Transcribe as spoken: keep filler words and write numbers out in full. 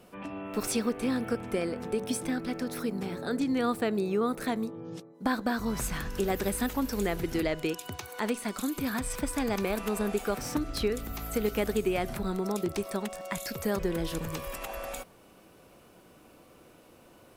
Pour siroter un cocktail, déguster un plateau de fruits de mer, un dîner en famille ou entre amis, Barbarossa est l'adresse incontournable de la baie. Avec sa grande terrasse face à la mer dans un décor somptueux, c'est le cadre idéal pour un moment de détente à toute heure de la journée.